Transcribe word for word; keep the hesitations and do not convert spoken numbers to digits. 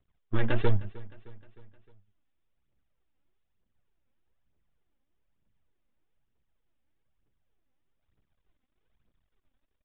Como é que tá sendo?